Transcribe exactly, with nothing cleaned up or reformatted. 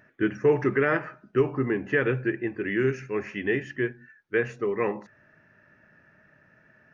De fotograaf dokumintearret de ynterieurs fan Sjineeske restaurants.